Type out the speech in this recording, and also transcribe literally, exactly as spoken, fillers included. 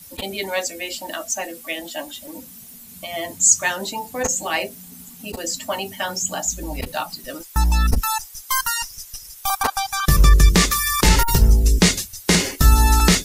an Indian reservation outside of Grand Junction, and scrounging for his life. He was twenty pounds less when we adopted him.